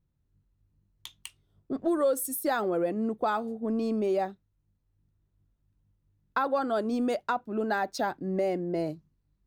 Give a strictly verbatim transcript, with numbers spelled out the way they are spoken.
Mkpụrụ osisi a nwere nnukwu ahụhụ n'ime ya. Agwọ nọ n'ime apụl na-acha mmemme.